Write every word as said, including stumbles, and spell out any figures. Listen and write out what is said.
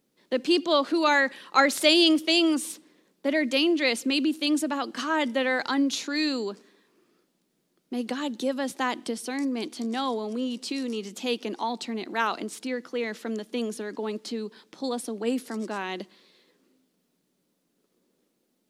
The people who are, are saying things that are dangerous, maybe things about God that are untrue. May God give us that discernment to know when we too need to take an alternate route and steer clear from the things that are going to pull us away from God.